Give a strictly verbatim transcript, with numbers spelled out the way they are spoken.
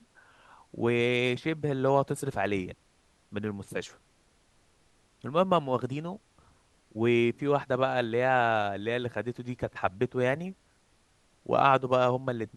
وشبه اللي هو تصرف عليه من المستشفى. المهم هم واخدينه. وفي واحدة بقى اللي هي اللي هي اللي خدته دي كانت حبته يعني. وقعدوا بقى هما الاتنين